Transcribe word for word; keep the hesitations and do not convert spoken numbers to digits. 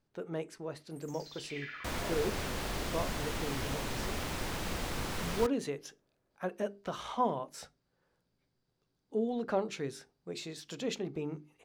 that makes Western democracy good, but European democracy? What is it at, at the heart? All the countries which has traditionally been